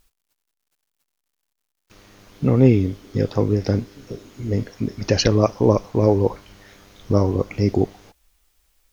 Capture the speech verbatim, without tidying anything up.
No niin, ja otan vielä tämän, mitä se la, la, laulo, laulo niin kuin